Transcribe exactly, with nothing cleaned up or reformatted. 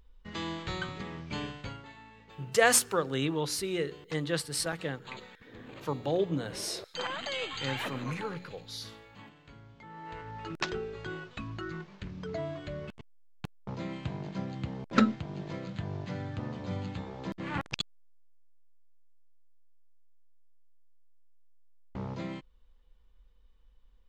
Desperately, we'll see it in just a second, for boldness and for miracles.